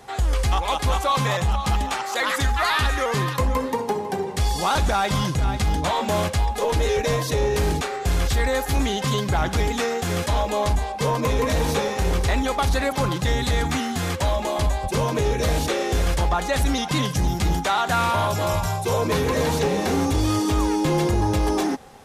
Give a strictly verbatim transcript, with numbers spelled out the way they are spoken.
Wọ́n kó sọ́mẹ̀ ṣẹ́yìn ráàdò. Wàá gbà yìí ọmọ tó mèrè ṣe. Ṣeré fún mi kí n gbàgbé lé. Ọmọ tó mèrè ṣe. Ẹni ó bá ṣeré fò ní délé wí. Ọmọ tó mèrè ṣe. Ọba jẹ́ sí mi kí n jù dáadáa. Ọmọ tó mèrè ṣe.